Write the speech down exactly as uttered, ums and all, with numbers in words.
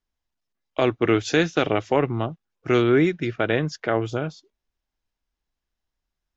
El procés de reforma produí diferents causes.